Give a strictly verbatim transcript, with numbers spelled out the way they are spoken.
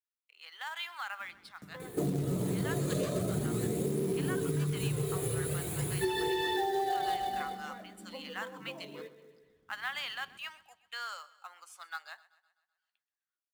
எல்லாரையும் வரவழைச்சாங்க. எல்லாத்துக்கிட்டயும் சொன்னாங்க. எல்லாத்துக்குமே தெரியும் அவங்களோட பசங்க இந்த மாரி கொஞ்சம் கூச்சலா இருக்கிறாங்க அப்படின்னு சொல்லி எல்லாருக்குமே தெரியும். அதனால எல்லாத்தையும் கூப்பிட்டு அவங்க சொன்னாங்க.